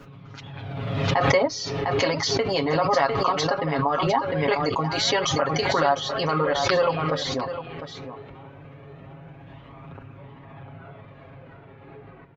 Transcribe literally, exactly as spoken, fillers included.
Atès que l'expedient elaborat consta de memòria, plec de condicions particulars i valoració de l'ocupació.